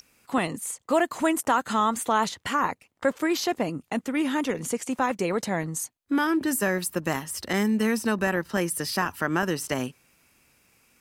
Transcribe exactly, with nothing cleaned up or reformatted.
Quince. Go to quince.com slash pack for free shipping and three sixty-five day returns. Mom deserves the best, and there's no better place to shop for Mother's Day